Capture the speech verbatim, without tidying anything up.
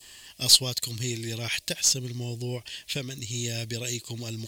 أصواتكم هي اللي راح تحسم الموضوع، فمن هي برأيكم الم...